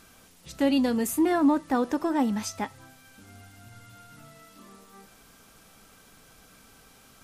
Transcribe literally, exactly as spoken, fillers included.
一人の娘を持った男がいました。